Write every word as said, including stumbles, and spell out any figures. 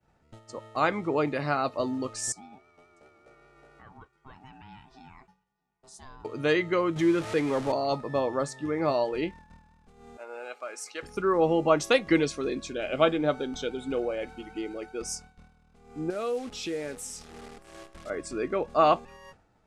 So I'm going to have a look-see. They go do the thingamabob about rescuing Holly. And then if I skip through a whole bunch... Thank goodness for the internet. If I didn't have the internet, there's no way I'd beat a game like this. No chance. Alright, so they go up.